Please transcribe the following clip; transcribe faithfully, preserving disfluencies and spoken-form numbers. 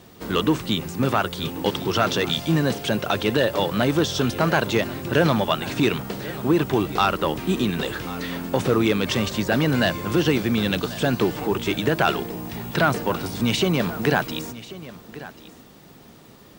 Lodówki, zmywarki, odkurzacze i inny sprzęt A G D o najwyższym standardzie renomowanych firm Whirlpool, Ardo i innych. Oferujemy części zamienne wyżej wymienionego sprzętu w hurcie i detalu. Transport z wniesieniem gratis.